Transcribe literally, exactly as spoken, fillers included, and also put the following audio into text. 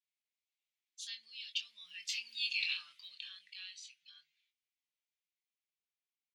細妹約咗我去青衣嘅下高灘街食晏。